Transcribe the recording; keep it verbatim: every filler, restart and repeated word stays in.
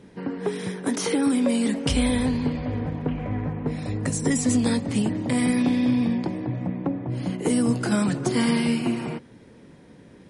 Until we meet again, 'cause this is not the end. It will come a day